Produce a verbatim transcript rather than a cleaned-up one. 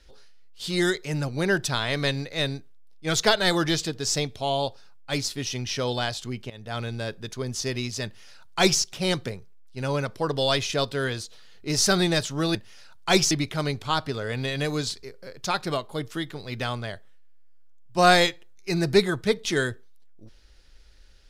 here in the wintertime. And, and, you know, Scott and I were just at the Saint Paul ice fishing show last weekend down in the, the Twin Cities, and ice camping, you know, in a portable ice shelter is, is something that's really ice becoming popular. And, and it was it, talked about quite frequently down there. But in the bigger picture,